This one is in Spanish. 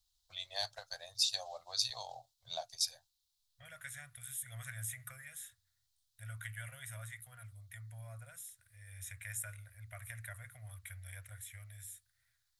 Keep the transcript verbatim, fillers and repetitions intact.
línea de preferencia o algo así, o en la que sea. No, la que sea, entonces digamos serían cinco días. De lo que yo he revisado así como en algún tiempo atrás, eh, sé que está el, el Parque del Café, como que no hay atracciones,